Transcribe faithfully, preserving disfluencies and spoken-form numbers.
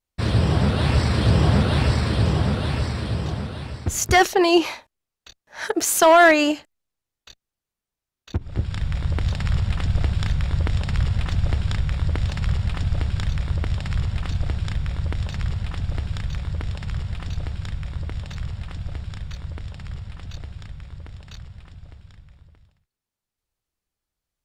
Stephanie, I'm sorry.